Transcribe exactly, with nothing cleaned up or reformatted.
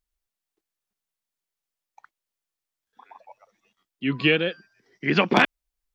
You get it? He's a